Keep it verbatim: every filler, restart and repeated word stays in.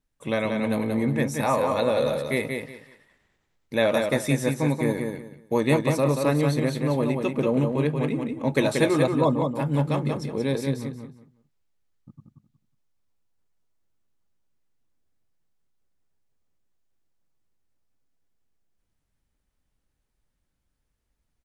Claro, muy, muy bien pensado, ¿ah? La verdad es que, la verdad es que sí, es como que podrían pasar los años y serías un abuelito, pero aún no podrías morir. Aunque las células no, no, ca- no cambian, se podría decir, ¿no?